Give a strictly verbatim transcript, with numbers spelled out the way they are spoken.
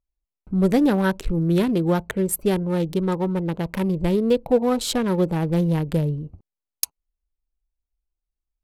Mũthenya wa Kiumia nĩguo Akristiano aingĩ magomanaga kanitha-inĩ kũgoca na gũthathaiya Ngai.